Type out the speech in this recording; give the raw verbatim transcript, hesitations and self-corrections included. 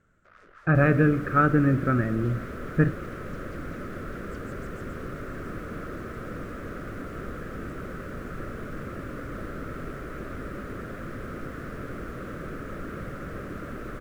Redel cade nel tranello. Per...